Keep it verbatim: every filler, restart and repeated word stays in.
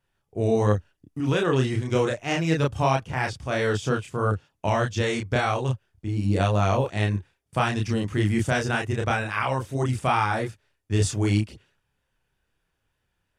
or literally you can go to any of the podcast players, search for R J Bell, B E L L, and find the Dream Preview. Fez and I did about an hour forty-five this week.